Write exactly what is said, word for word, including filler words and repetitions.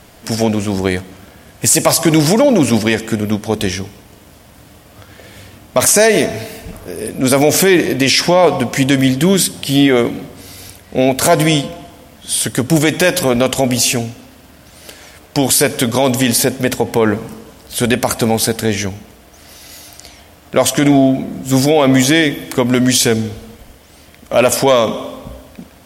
pouvons nous ouvrir. Et c'est parce que nous voulons nous ouvrir que nous nous protégeons. Marseille, nous avons fait des choix depuis deux mille douze qui euh, ont traduit ce que pouvait être notre ambition pour cette grande ville, cette métropole, ce département, cette région. Lorsque nous ouvrons un musée comme le MUSEM, à la fois